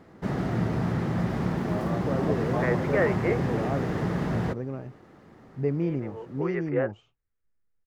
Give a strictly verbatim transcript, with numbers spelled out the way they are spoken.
¿Estadística de qué? ¿De mínimos? Mínimos. Oye, fíjate.